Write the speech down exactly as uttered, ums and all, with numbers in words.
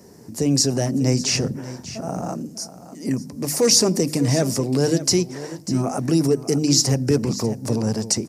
things of that nature. Um, you know, before something can have validity, you know, I believe it, it needs to have biblical validity.